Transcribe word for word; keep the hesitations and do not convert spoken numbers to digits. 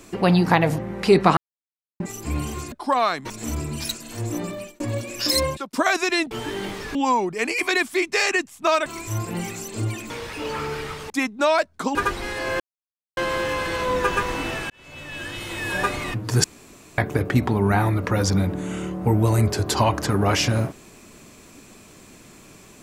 when you kind of peek behind. Crime. The president collude, and even if he did, it's not a did not collude. The fact that people around the president were willing to talk to Russia